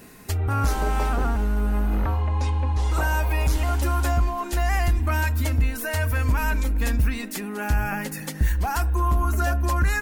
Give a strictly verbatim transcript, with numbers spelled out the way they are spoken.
Ah, loving you to the moon and back, you deserve a man who can treat you right.